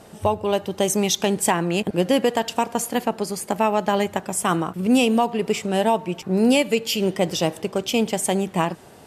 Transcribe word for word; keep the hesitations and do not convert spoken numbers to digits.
W ogóle tutaj z mieszkańcami, gdyby ta czwarta strefa pozostawała dalej taka sama, w niej moglibyśmy robić nie wycinkę drzew, tylko cięcia sanitarne.